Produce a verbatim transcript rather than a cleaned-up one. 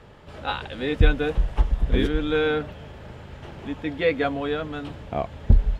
Nej, vet jag inte. Det är väl uh, lite geggamoja, men... Ja.